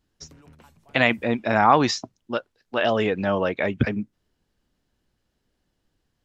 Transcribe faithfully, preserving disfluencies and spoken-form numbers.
and I and, and I always let let Elliot know like I I'm